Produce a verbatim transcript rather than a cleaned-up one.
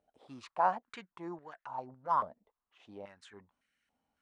"He's got to do what I want," she answered.